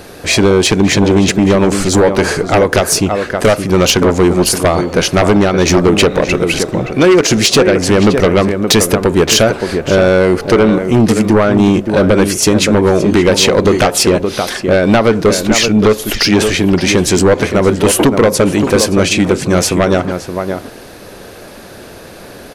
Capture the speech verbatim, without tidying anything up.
siedemdziesiąt dziewięć milionów złotych alokacji trafi do naszego województwa też na wymianę źródeł ciepła przede wszystkim. No i oczywiście realizujemy program Czyste Powietrze, w którym indywidualni beneficjenci mogą ubiegać się o dotacje nawet do stu trzydziestu siedmiu tysięcy złotych, nawet do stu procent intensywności dofinansowania